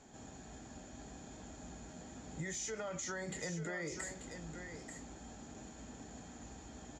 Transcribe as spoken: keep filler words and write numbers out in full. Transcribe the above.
You should not drink and bake.